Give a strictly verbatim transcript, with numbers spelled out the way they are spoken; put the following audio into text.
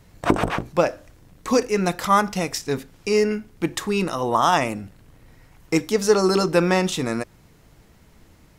But put in the context of in between a line, it gives it a little dimension. And